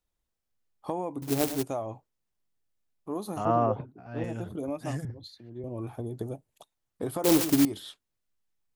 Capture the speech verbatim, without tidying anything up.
هو بالجهاز بتاعه. الفلوس هياخدوا اه، لوحده، هي ايوه. هتفرق مثلا في نص مليون ولا حاجة كده. الفرق مش كبير.